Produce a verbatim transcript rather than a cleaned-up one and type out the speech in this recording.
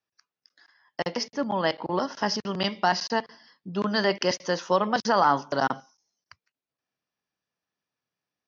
Aquesta molècula fàcilment passa d'una d'aquestes formes a l'altra.